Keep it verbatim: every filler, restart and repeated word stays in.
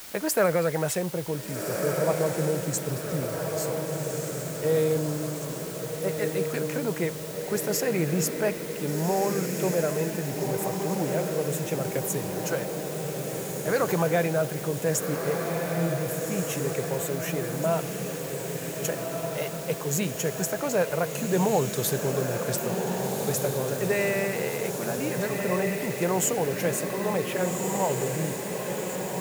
E questa è una cosa che mi ha sempre colpito, che ho trovato anche molto istruttiva. E, e, e credo che questa serie rispecchi molto veramente di come è fatto lui, anche quando si dice Marcazzeglia. Cioè, è vero che magari in altri contesti è più difficile che possa uscire, ma cioè, è, è così. Cioè, questa cosa racchiude molto, secondo me, questo, questa cosa. Ed è, è quella lì, è vero che non è di tutti, e non solo. Cioè, secondo me c'è anche un modo di